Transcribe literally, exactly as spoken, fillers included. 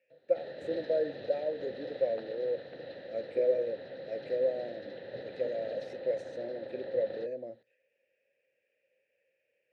Você não vai dar o devido valor àquela àquela àquela situação, aquele problema.